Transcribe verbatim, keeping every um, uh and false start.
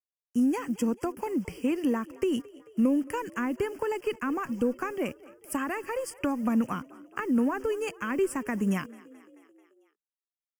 ᱤᱧᱟᱹᱜ ᱡᱚᱛᱚ ᱠᱷᱚᱱ ᱰᱷᱮᱨ ᱞᱟᱹᱠᱛᱤ ᱱᱚᱝᱠᱟᱱ ᱟᱭᱴᱮᱢ ᱠᱚ ᱞᱟᱹᱜᱤᱫ ᱟᱢᱟᱜ ᱫᱳᱠᱟᱱ ᱨᱮ ᱥᱟᱨᱟ ᱜᱷᱟᱹᱲᱤ ᱥᱴᱚᱠ ᱵᱟᱹᱱᱩᱜᱼᱟ ᱟᱨ ᱱᱚᱣᱟ ᱫᱚ ᱤᱧᱮ ᱟᱹᱲᱤᱥ ᱟᱠᱟᱫᱤᱧᱟ ᱾